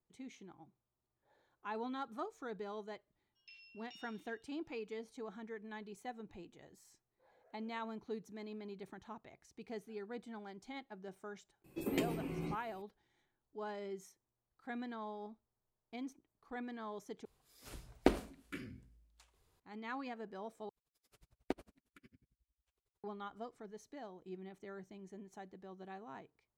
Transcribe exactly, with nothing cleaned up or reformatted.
unconstitutional. I will not vote for a bill that went from thirteen pages to one hundred ninety-seven pages and now includes many, many different topics, because the original intent of the first bill that was filed was criminal in criminal situation. And now we have a bill full of I will not vote for this bill, even if there are things inside the bill that I like.